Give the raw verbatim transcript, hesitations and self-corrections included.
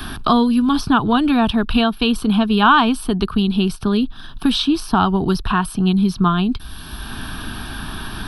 "Oh, you must not wonder at her pale face and heavy eyes," said the queen hastily, for she saw what was passing in his mind.